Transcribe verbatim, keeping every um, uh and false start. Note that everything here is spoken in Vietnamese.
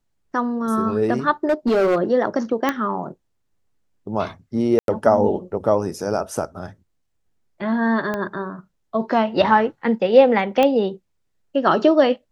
Xong xử ờ, tôm lý. hấp nước dừa với lẩu canh chua cá hồi. Đúng rồi, với rau Đâu còn gì. câu, rau câu thì sẽ làm sạch thôi. À, à, à. Ok, vậy thôi anh chỉ em làm cái gì, cái gỏi trước đi.